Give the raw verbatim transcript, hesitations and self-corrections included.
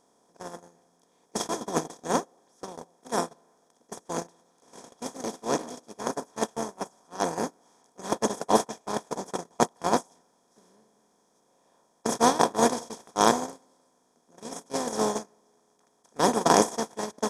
äh, ist schon bunt, ne? So, ja, ist bunt. Ich wollte dich die ganze Zeit schon was fragen und habe mir das aufgespart für unseren Podcast. Und zwar wollte ich dich fragen, wie es dir so, ich meine, du weißt ja vielleicht noch